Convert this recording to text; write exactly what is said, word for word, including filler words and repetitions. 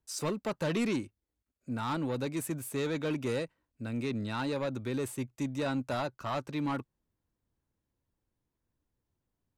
ಸ್ವಲ್ಪ ತಡೀರಿ! ನಾನ್ ಒದಗಿಸಿದ್ ಸೇವೆಗಳ್ಗೆ ನಂಗೆ ನ್ಯಾಯವಾದ್ ಬೆಲೆ ಸಿಗ್ತಿದ್ಯಾ ಅಂತ ಖಾತ್ರಿ ಮಾಡ್